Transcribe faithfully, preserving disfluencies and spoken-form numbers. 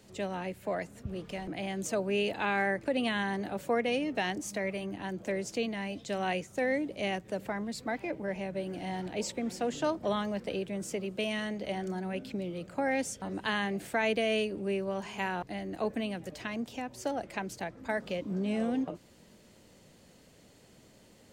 July fourth weekend. And so we are putting on a four-day event starting on Thursday night, July third at the Farmers Market. We're having an ice cream social along with the Adrian City Band and Lenawee Community Chorus. Um, on Friday, we will have an opening of the time capsule at Comstock Park at noon.